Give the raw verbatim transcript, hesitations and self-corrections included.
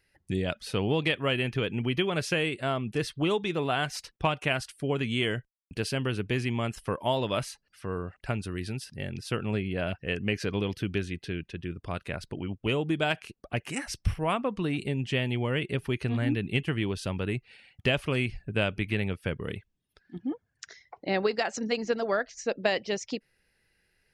Yeah, so we'll get right into it. And we do want to say um, this will be the last podcast for the year. December is a busy month for all of us for tons of reasons, and certainly uh, it makes it a little too busy to to do the podcast. But we will be back, I guess, probably in January if we can mm-hmm. land an interview with somebody. Definitely the beginning of February. Mm-hmm. And we've got some things in the works, but just keep